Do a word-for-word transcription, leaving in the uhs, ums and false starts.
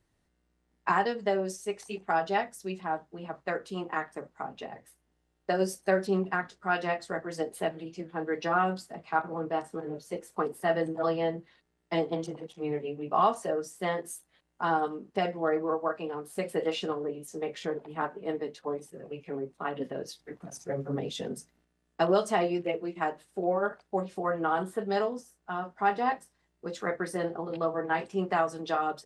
Out of those sixty projects, we've have, we have thirteen active projects. Those thirteen active projects represent seventy-two hundred jobs, a capital investment of six point seven million and into the community. We've also, since um, February, we're working on six additional leads to make sure that we have the inventory so that we can reply to those requests for information. I will tell you that we've had four forty-four non-submittals uh, projects, which represent a little over nineteen thousand jobs